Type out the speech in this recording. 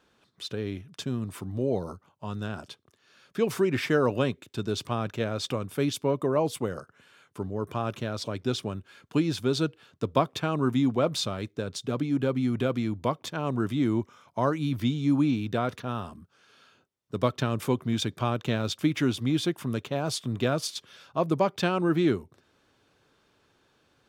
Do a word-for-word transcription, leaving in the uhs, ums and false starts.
Stay tuned for more on that. Feel free to share a link to this podcast on Facebook or elsewhere. For more podcasts like this one, please visit the Bucktown Review website. That's w w w dot bucktown review dot com. The Bucktown Folk Music Podcast features music from the cast and guests of the Bucktown Review.